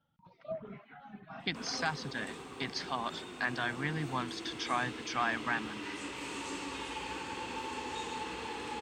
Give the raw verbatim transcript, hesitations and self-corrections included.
It's Saturday, it's hot, and I really want to try the dry ramen.